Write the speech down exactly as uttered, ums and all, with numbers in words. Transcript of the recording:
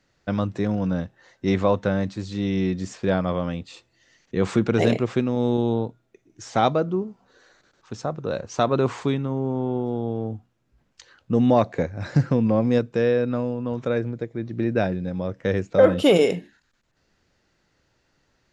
vai manter um, né? E aí volta antes de, de esfriar novamente. Eu fui, por exemplo, eu É, fui no sábado. Foi sábado? É. Sábado eu fui no. No Moca. O nome até não, não traz muita credibilidade, né? Moca é por restaurante. quê?